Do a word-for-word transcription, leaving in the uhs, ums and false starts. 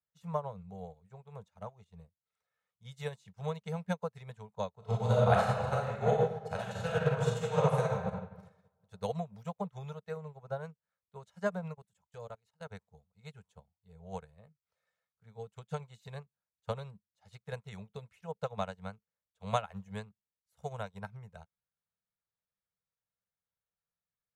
십만 원 뭐 이 정도면 잘하고 계시네. 이지연 씨, 부모님께 형편껏 드리면 좋을 것 같고 돈보다 맛있는 거 사드리고 자주 찾아뵙는 것이 최고라고 생각합니다. 너무 무조건 돈으로 때우는 것보다는 또 찾아뵙는 것도 적절하게 찾아뵙고 이게 좋죠. 예, 오월에. 그리고 조천기 씨는 저는 자식들한테 용돈 필요 없다고 말하지만 정말 안 주면 서운하긴 합니다.